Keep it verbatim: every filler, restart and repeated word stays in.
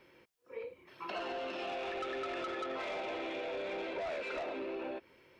Viacom.